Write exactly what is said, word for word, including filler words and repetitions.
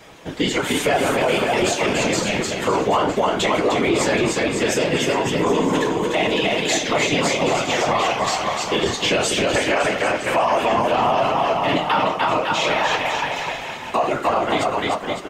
These are featherweight instruments for one particular reason, is that they don't move any extraneous electrons. It is just a volume knob and out, out, check. Other companies,